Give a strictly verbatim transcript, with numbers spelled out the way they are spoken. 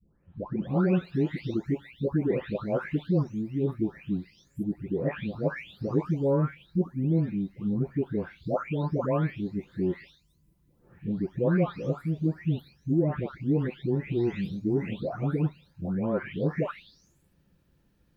Im Anwendungsfeld ist der Text der P D F-Datei und Video wichtig. Für die P D F nach rechts zerrissen wollen, ist Ihnen die kommunizierte Plattform dabei zugefügt. Im Dezember veröffentlichten wir ein Papier mit zehn Thesen, in dem unter anderem ein neues Weltklasse